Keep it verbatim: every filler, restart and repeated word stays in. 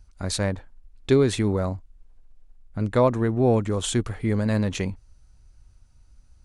I said. Do as you will, and God reward your superhuman energy.